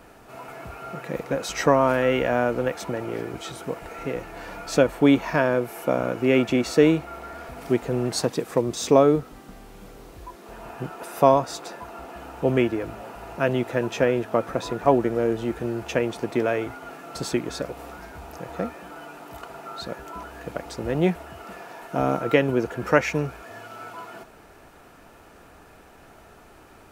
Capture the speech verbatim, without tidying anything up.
Okay, let's try uh, the next menu, which is what here. So if we have uh, the A G C, we can set it from slow, fast or medium, and you can change by pressing holding those, you can change the delay to suit yourself. Okay, so go back to the menu. Uh, again with the compression,